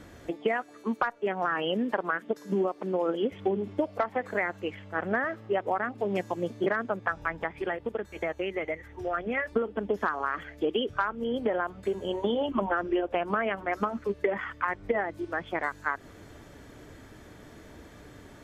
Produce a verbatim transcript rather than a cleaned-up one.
ajak empat yang lain termasuk dua penulis untuk proses kreatif karena tiap orang punya pemikiran tentang Pancasila itu berbeda-beda dan semuanya belum tentu salah. Jadi kami dalam tim ini mengambil tema yang memang sudah ada di masyarakat.